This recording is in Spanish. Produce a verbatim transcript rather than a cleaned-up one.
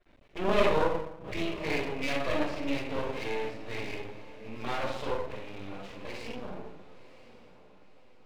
Y luego vi que mi acta de nacimiento es de marzo del ochenta y cinco.